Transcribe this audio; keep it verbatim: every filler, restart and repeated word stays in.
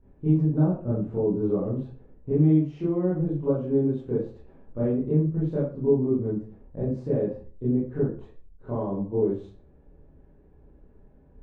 He did not unfold his arms. He made sure of his bludgeon in his fist by an imperceptible movement, and said in a curt, calm voice,